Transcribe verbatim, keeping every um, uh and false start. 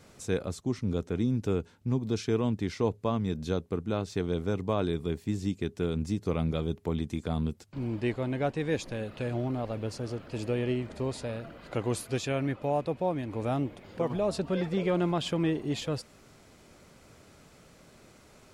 se askush nga të rinjtë nuk dëshiron t'i shoh pamjet gjatë përplasjeve verbale dhe fizike të nxitura nga vetë politikanët. Ndikon negativisht te unë edhe besoj se të çdo i ri këtu se kërkues të dëshiron mi pa ato pamje në kuvend. Përplasjet politike unë më shumë i shoh